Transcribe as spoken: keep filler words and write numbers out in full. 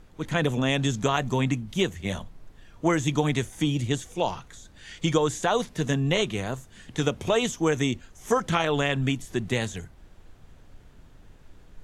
What kind of land is God going to give him? Where is he going to feed his flocks? He goes south to the Negev, to the place where the fertile land meets the desert.